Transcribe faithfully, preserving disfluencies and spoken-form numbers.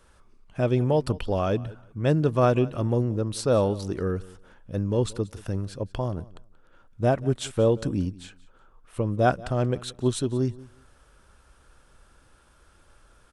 Having multiplied, men divided among themselves the earth, and most of the things upon it. That which fell to each, from that time exclusively,